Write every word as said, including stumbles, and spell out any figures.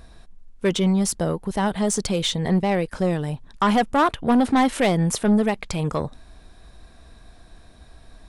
Virginia spoke without hesitation and very clearly. "I have brought one of my friends from the rectangle."